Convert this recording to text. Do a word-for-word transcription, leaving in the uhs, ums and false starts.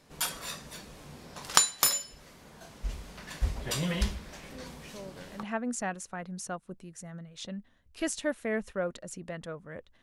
And having satisfied himself with the examination, kissed her fair throat as he bent over it,